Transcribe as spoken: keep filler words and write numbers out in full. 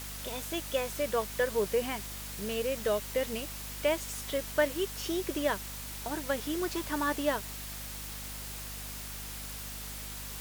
कैसे कैसे डॉक्टर होते हैं। मेरे डॉक्टर ने टेस्ट स्ट्रिप पर ही छींक दिया और वही मुझे थमा दिया।